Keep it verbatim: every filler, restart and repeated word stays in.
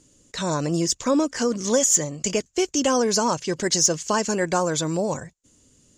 Com and use promo code LISTEN to get fifty dollars off your purchase of five hundred dollars or more.